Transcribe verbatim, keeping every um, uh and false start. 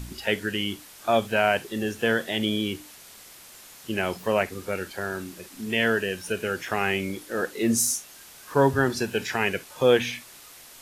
integrity of that, and is there any, you know, for lack of a better term, like narratives that they're trying, or ins- programs that they're trying to push